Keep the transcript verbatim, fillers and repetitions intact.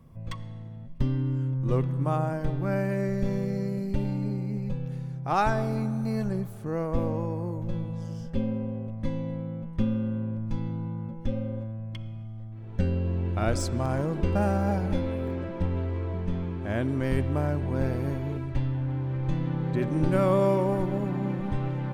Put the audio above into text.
looked my way, I nearly froze. I smiled back and made my way, didn't know